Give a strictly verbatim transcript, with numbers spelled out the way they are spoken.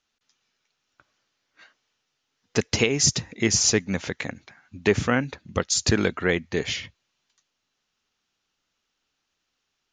The taste is significant, different but still a great dish.